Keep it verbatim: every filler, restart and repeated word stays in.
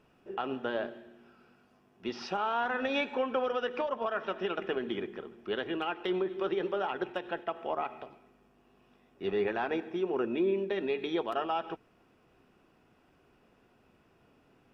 அந்த விசாரணையை கொண்டு வருவதற்கு ஒரு போராட்டத்தை நடத்த வேண்டியிருக்கிறது. பிறகு நாட்டை மீட்பது என்பது அடுத்த கட்ட போராட்டம். இவைகள் அனைத்தையும் ஒரு நீண்ட நெடிய வரலாற்று